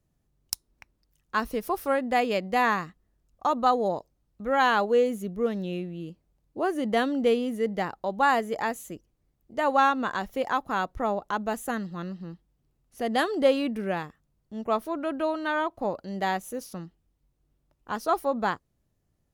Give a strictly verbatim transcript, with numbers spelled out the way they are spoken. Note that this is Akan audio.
Afe foforo da yɛ da a ɔba wɔ bere a wɔadzi borɔnya awie. Wodzi dɛm da yi dze da Ɔbɔadze ase dɛ wama afe akɔ aprɔw abɛsan hɔn ho. Sɛ dɛm da yi dur a, nkorɔfo dodow nara kɔ ndaasesom. Asɔfo ba